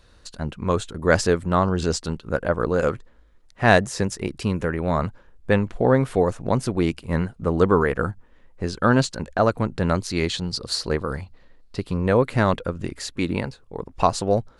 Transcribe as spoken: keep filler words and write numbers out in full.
and most aggressive non-resistant that ever lived, had, since eighteen thirty-one, been pouring forth once a week in The Liberator his earnest and eloquent denunciations of slavery, taking no account of the expedient or the possible